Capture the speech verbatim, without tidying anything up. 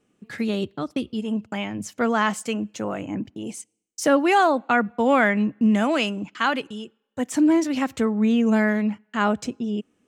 create healthy eating plans for lasting joy and peace. So we all are born knowing how to eat, but sometimes we have to relearn how to eat.